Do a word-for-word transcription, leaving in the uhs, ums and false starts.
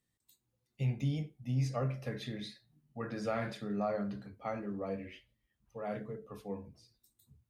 Indeed, these architectures were designed to rely on the compiler writers for adequate performance.